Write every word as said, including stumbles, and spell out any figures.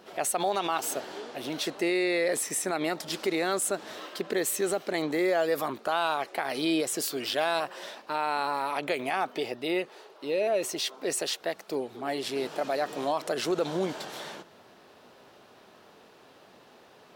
essa mão na massa, a gente ter esse ensinamento de criança que precisa aprender a levantar, a cair, a se sujar, a, a ganhar, a perder. E é esse, esse aspecto mais de trabalhar com horta ajuda muito.